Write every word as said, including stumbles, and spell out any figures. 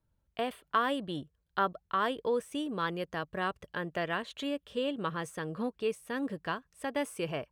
F I B अब आई ओ सी मान्यता प्राप्त अंतर्राष्ट्रीय खेल महासंघों के संघ का सदस्य है।